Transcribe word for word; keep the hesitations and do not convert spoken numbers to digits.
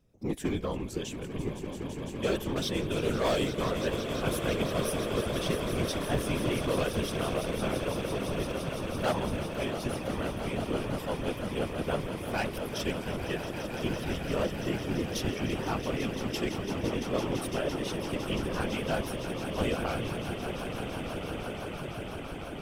میتونید آموزش ببینید. یادتون باشه این دوره رایگانه، پس اگه خواستید خود بشید هیچ هزینه‌ای بابتش نباید پرداخت کنید. اما این چیزی که من توی این دوره میخوام بهتون یاد بدم فکت چکینگه. اینکه یاد بگیرید چجوری حقایق رو چک کنید و مطمئن بشید که این حقیقت آیا هست.